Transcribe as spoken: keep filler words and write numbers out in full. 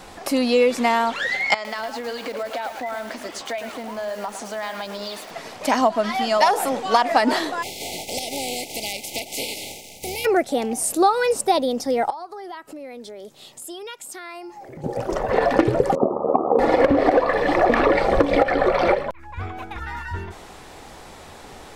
two years now, and that was a really good workout for him because it strengthened the muscles around my knees to help him heal. That was a lot of fun. A lot more work than I expected. Remember, Kim, slow and steady until you're all the way back from your injury. See you next time.